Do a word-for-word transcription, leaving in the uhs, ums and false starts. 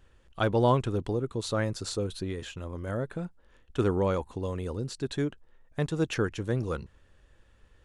I belong to the Political Science Association of America, to the Royal Colonial Institute, and to the Church of England.